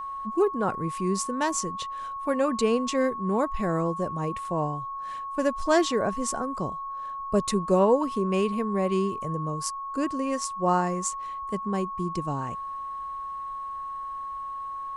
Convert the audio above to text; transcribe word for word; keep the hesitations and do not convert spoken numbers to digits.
would not refuse the message, for no danger nor peril that might fall, for the pleasure of his uncle. But to go he made him ready in the most goodliest wise that might be devised.